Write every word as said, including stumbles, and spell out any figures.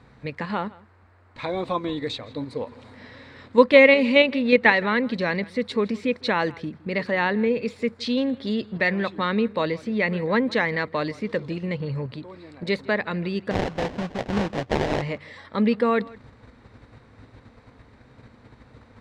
मैं कहा, ताइवान方面一个小动作。 वो कह रहे हैं कि ये ताइवान की जानिब से छोटी सी एक चाल थी। मेरे ख्याल में इससे चीन की बैनुल-अक़वामी पॉलिसी यानी वन चाइना पॉलिसी तब्दील नहीं होगी, जिस पर अमरीका दरअसल अमल करता रहा है। अमरीका और